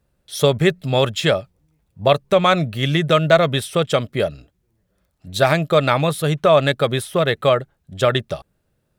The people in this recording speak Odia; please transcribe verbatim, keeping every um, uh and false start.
ଶୋଭିତ୍ ମୌର୍ଯ୍ୟ ବର୍ତ୍ତମାନ ଗିଲି ଦଣ୍ଡାର ବିଶ୍ୱ ଚମ୍ପିଅନ୍, ଯାହାଙ୍କ ନାମ ସହିତ ଅନେକ ବିଶ୍ୱ ରେକର୍ଡ ଜଡ଼ିତ ।